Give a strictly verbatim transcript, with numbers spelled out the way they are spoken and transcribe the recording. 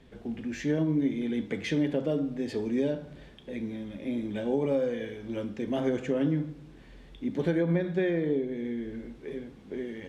La construcción y la inspección estatal de seguridad en, en la obra de, durante más de ocho años y posteriormente eh, eh,